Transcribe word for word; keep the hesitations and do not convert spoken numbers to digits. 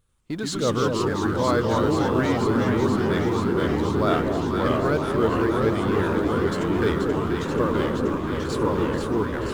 He discovered and revived the reason and was left and bred for a great many years by Mister Pate, starving his father's organs.